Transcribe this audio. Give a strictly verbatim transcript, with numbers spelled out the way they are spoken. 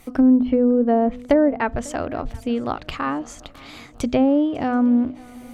Welcome to the third episode of the Lotcast. Today, um,